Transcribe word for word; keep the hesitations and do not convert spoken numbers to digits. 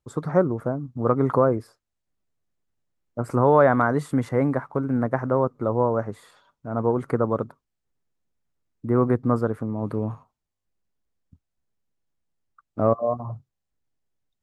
صوته حلو فاهم وراجل كويس. اصل هو يعني معلش مش هينجح كل النجاح دوت لو هو وحش. انا بقول كده برضه. دي وجهة نظري في الموضوع. اه